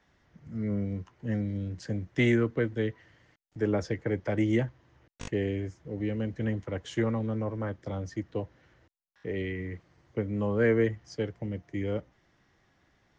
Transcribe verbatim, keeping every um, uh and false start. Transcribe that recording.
en sentido pues de, de la Secretaría, que es obviamente una infracción a una norma de tránsito, eh, pues no debe ser cometida